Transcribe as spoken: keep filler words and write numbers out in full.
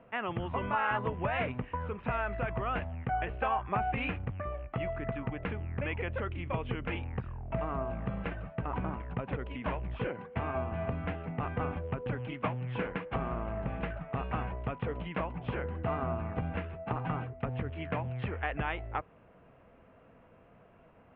Animals a mile away. Sometimes I grunt and stomp my feet. You could do it too. Make a turkey vulture beat. Uh, uh, uh, a turkey vulture. Uh, uh, uh, a turkey vulture. Uh, uh, uh, a turkey vulture. Uh, uh, uh, a turkey vulture. At night, I